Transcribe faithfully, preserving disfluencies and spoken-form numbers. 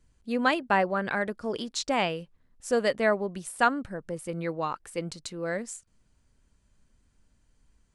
You might buy one article each day, so that there will be some purpose in your walks into tours.